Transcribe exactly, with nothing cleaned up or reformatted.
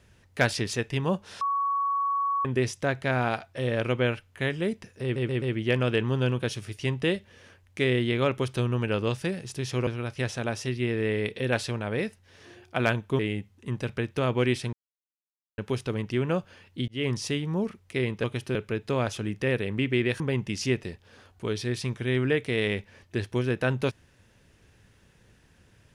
casi el séptimo. Destaca eh, Robert Carlyle, eh, villano del Mundo Nunca es Suficiente, que llegó al puesto número doce. Estoy seguro gracias a la serie de Érase una vez. Alan Cumming, que interpretó a Boris en el puesto veintiuno, y Jane Seymour, que interpretó a Solitaire en Vive y Deja en veintisiete. Pues es increíble que después de tantos